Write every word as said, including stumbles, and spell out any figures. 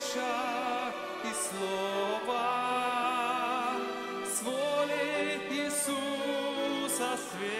и слова с волей Иисуса свет.